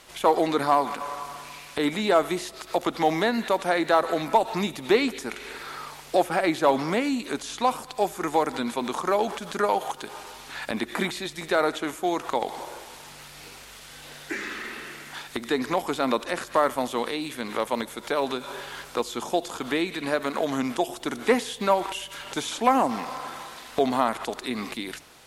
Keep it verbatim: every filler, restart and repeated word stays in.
zou onderhouden. Elia wist op het moment dat hij daarom bad niet beter of hij zou mee het slachtoffer worden van de grote droogte en de crisis die daaruit zou voorkomen. Ik denk nog eens aan dat echtpaar van zo even, waarvan ik vertelde dat ze God gebeden hebben om hun dochter desnoods te slaan om haar tot inkeer